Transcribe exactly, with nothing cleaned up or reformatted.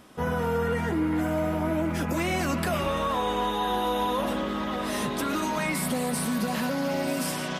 We'll go through the wastelands, through the highways.